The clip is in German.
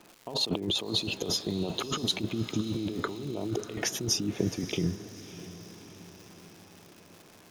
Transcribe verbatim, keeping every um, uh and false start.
Außerdem soll sich das im Naturschutzgebiet liegende Grünland extensiv entwickeln.